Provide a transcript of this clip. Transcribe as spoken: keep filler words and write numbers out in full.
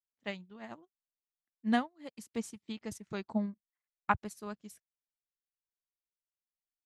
traindo ela. Não re especifica se foi com a pessoa que es